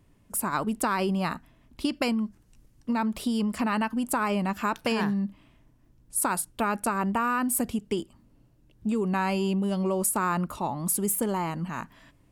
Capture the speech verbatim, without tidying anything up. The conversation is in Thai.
ศึกษาวิจัยเนี่ยที่เป็นนำทีมคณะนักวิจัยนะคะเป็นศาสตราจารย์ด้านสถิติอยู่ในเมืองโลซานของสวิตเซอร์แลนด์ค่ะ